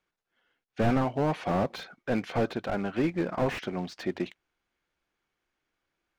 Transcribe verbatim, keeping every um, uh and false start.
Werner Horvath entfaltet eine rege Ausstellungstätigkeit